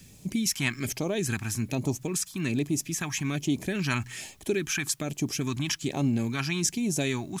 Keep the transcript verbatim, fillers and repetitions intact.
Piskiem wczoraj z reprezentantów Polski najlepiej spisał się Maciej Krężal, który przy wsparciu przewodniczki Anny Ogarzyńskiej zajął